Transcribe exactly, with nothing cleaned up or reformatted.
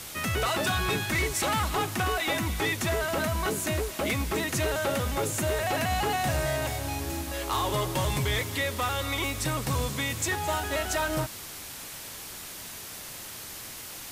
पीछा हटा इंतजाम से इंतजाम से आओ बॉम्बे के बानी जुहू बीच पाए जानू।